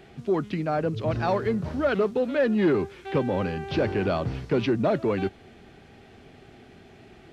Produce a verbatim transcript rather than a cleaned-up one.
fourteen items on our incredible menu. Come on and check it out, because you're not going to